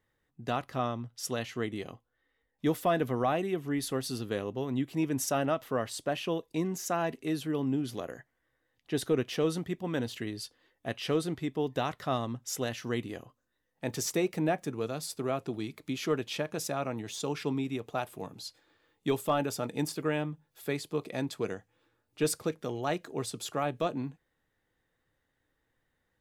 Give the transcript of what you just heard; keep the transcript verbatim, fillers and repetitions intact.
dot com slash radio. You'll find a variety of resources available, and you can even sign up for our special Inside Israel newsletter. Just go to Chosen People Ministries at chosen people dot com slash radio. And to stay connected with us throughout the week, be sure to check us out on your social media platforms. You'll find us on Instagram, Facebook, and Twitter. Just click the like or subscribe button.